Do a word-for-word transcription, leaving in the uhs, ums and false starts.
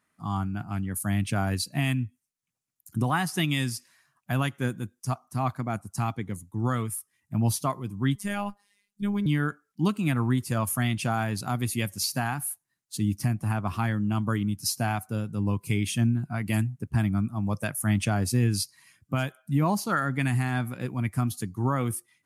on on your franchise. And the last thing is, I like the the t- talk about the topic of growth, and we'll start with retail. You know, when you're looking at a retail franchise, obviously you have to staff, so you tend to have a higher number. You need to staff the the location, again, depending on, on what that franchise is. But you also are going to have, when it comes to growth,